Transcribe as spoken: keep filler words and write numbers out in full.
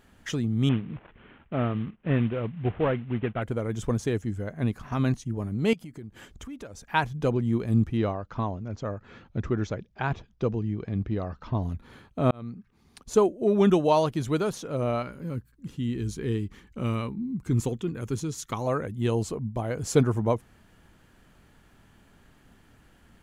actually mean. Um, and uh, before I, we get back to that, I just want to say if you've uh, any comments you want to make, you can tweet us at W N P R Colin. That's our uh, Twitter site, at W N P R Colin. Um, So Wendell Wallach is with us. Uh, he is a uh, consultant, ethicist, scholar at Yale's Bio- Center for Bio-